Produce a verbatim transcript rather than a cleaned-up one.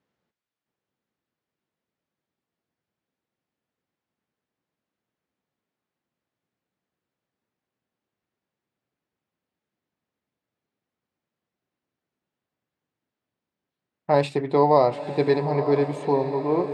Ha işte bir de o var. Bir de benim hani böyle bir sorumluluğu